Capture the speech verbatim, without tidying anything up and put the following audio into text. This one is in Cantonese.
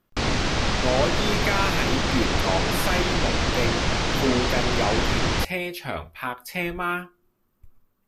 我依家喺元朗西蒙徑，附近有停車場泊車嗎